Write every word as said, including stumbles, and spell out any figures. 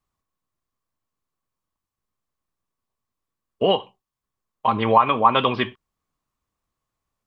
哦，啊，你玩的玩的东西